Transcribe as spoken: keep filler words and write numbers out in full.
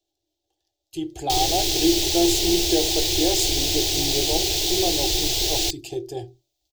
Die Planer kriegen das mit der Verkehrswegebündelung immer noch nicht auf die Kette.